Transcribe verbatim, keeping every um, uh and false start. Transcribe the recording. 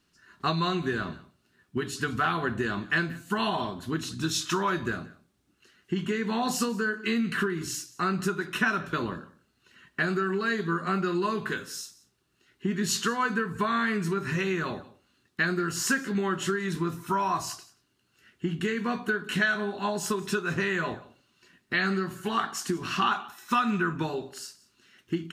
among them, which devoured them, and frogs, which destroyed them. He gave also their increase unto the caterpillar, and their labor unto locusts. He destroyed their vines with hail, and their sycamore trees with frost. He gave up their cattle also to the hail, and their flocks to hot thunderbolts. He